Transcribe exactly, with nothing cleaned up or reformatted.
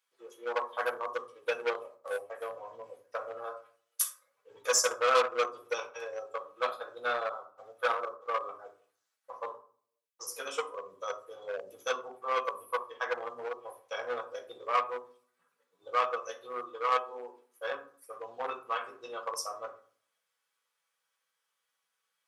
يعرف حاجة النهارده في الجدول أو حاجة مهمة المفروض تعملها، بيكسل بقى بيودي في داهية. طب لأ خلّينا ممكن أعملها بكرة والّا حاجة، فخلاص كده شكرًا أنت أجّلتها لبكرة. طب بكرة في حاجة مهمة برضه المفروض تعملها هتأجل لبعده، اللي بعده هتأجله للي بعده، فاهم؟ فدمّرت معاك الدنيا خالص عامةً.